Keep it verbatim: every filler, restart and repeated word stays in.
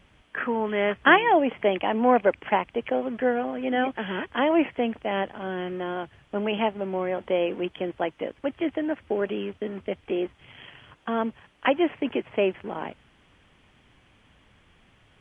coolness. I always think I'm more of a practical girl, you know. Uh-huh. I always think that on uh, when we have Memorial Day weekends like this, which is in the forties and fifties, um, I just think it saves lives.